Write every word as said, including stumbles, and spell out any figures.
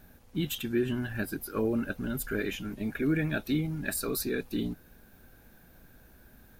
Each division has its own administration, including a dean, associate dean.